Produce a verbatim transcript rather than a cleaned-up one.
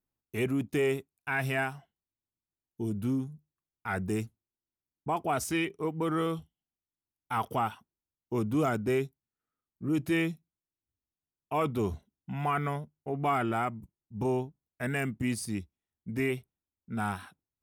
erute ahịa Odu Ade, gbakwasị okporo akwa Odu Ade rute ọdụ mmanụ ụgbọala bụ N N P C dị na